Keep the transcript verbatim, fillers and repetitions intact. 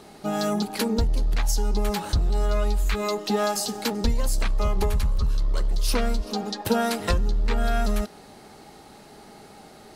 We can make it possible. Let all you focus, you can be unstoppable. Like a train through the pain and the rain.